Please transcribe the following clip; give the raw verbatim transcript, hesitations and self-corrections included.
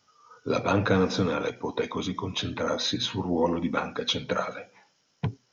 La Banca Nazionale poté così concentrarsi sul ruolo di banca centrale.